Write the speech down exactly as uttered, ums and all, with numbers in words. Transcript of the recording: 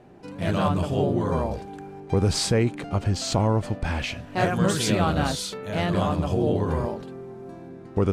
and on the whole world. For the sake of his sorrowful passion, have mercy on us and on the whole world.